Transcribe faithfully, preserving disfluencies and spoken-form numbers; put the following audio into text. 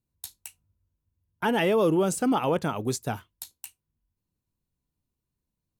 Ana yawan ruwan sama a watan Agusta.